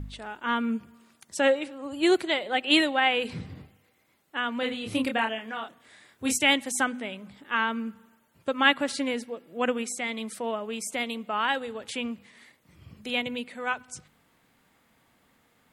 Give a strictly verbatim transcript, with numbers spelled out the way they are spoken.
Sure. Um, so if you look at it, like either way, um, whether you think about it or not, we stand for something. Um, but my question is, what, what are we standing for? Are we standing by? Are we watching the enemy corrupt